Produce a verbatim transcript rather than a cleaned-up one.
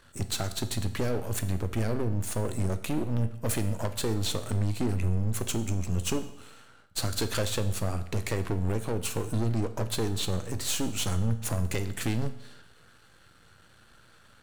Et tak til Ditte Bjerg og Filippa Bjerglund for i arkiverne at finde optagelser af Mickey og Lone fra to tusind og to. Tak til Christian fra Da Capo Records for yderligere optagelser af de syv sange fra En gal kvinde.